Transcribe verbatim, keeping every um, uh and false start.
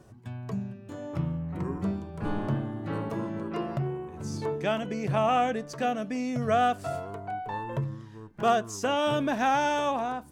It's gonna be hard, it's gonna be rough, but somehow I